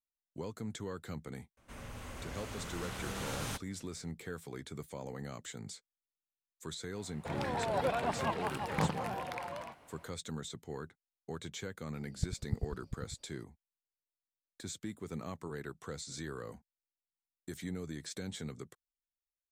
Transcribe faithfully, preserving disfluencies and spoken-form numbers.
Welcome to our company. To help us direct your call, please listen carefully to the following options. For sales inquiries, or to place an order, press one. For customer support, or to check on an existing order, press two. To speak with an operator, press zero. If you know the extension of the